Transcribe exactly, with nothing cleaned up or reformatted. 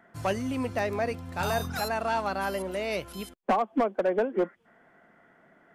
பள்ளி மிட்டாய் மாதிரி கலர் கலரா வராளுங்களே. டாஸ்மாக் கடைகள்